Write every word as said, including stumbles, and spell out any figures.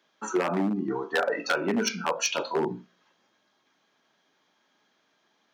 Flaminio, der italienischen Hauptstadt Rom.